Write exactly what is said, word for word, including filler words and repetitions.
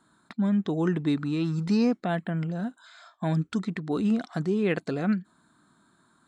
month old பேபியை இதே பேட்டர்னில் அவன் தூக்கிட்டு போய் அதே இடத்துல